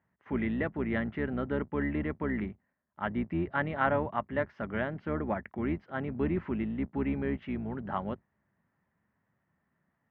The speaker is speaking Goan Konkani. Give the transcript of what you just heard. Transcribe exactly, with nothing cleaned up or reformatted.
फुलिल्ल्या पुरयांचेर नदर पडली रे पडली. आदिती आनी आरव आपल्याक सगळ्यांत चड वाटकुळीच आनी बरी फुलिल्ली पुरी मेळची म्हूण धांवत